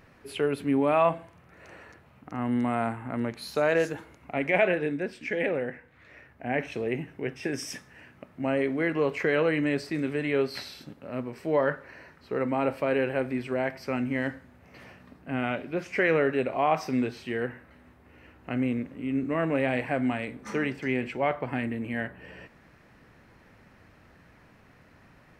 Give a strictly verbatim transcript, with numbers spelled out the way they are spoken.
It serves me well. I'm, uh, I'm excited. I got it in this trailer, actually, which is my weird little trailer. You may have seen the videos uh, before. Sort of modified it. I have these racks on here. Uh, this trailer did awesome this year. I mean, you, normally I have my thirty-three inch walk behind in here.